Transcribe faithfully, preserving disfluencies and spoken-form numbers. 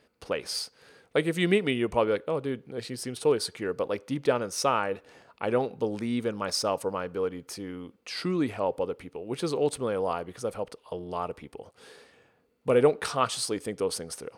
place. Like if you meet me, you'll probably be like, oh dude, she seems totally secure. But like deep down inside, I don't believe in myself or my ability to truly help other people, which is ultimately a lie because I've helped a lot of people. But I don't consciously think those things through.